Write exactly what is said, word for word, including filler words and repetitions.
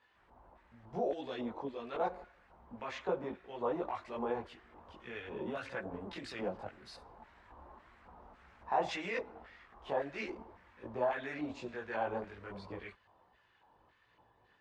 bu olayı kullanarak başka bir olayı aklamaya e, yeltenmeyin. Kimse yeltenmesin. Her şeyi kendi değerleri içinde değerlendirmemiz gerekiyor.